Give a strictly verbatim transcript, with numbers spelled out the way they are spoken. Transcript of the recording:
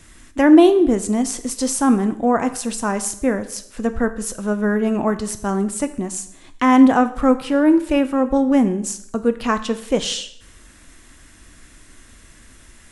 Their main business is to summon or exorcise spirits for the purpose of averting or dispelling sickness, and of procuring favorable winds, a good catch of fish,